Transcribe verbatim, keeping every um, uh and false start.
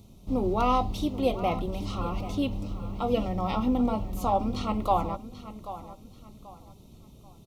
หนูว่าพี่เปลี่ยนแบบดีไหมคะที่เอาอย่างน้อยๆเอาให้มันมาซ้อมทันก่อนนะ